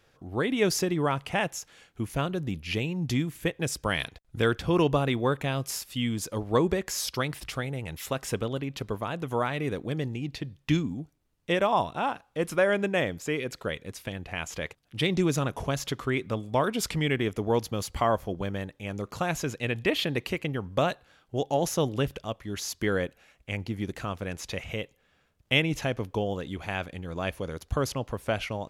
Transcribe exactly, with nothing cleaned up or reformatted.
Radio City Rockettes, who founded the Jane Dew fitness brand. Their total body workouts fuse aerobics, strength training, and flexibility to provide the variety that women need to do it all. Ah, it's there in the name. See, it's great. It's fantastic. Jane Dew is on a quest to create the largest community of the world's most powerful women, and their classes, in addition to kicking your butt, will also lift up your spirit and give you the confidence to hit any type of goal that you have in your life, whether it's personal, professional,